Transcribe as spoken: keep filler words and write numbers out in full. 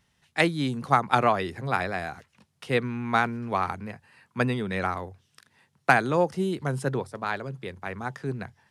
ไอ้ยีนความอร่อยทั้งหลายแหละเค็มมันหวานเนี่ยมันยังอยู่ในเราแต่โลกที่มันสะดวกสบายแล้วมันเปลี่ยนไปมากขึ้นน่ะ